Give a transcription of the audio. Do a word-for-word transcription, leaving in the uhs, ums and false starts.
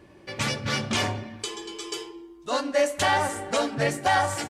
¿Dónde estás? ¿Dónde estás?